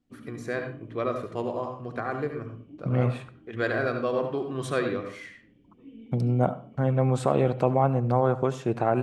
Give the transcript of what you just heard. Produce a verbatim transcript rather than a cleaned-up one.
إنسان اتولد في طبقة متعلمة، ماشي. تمام، البني آدم ده برضه مسير. لا، هنا مسير طبعا ان هو يخش يتعلم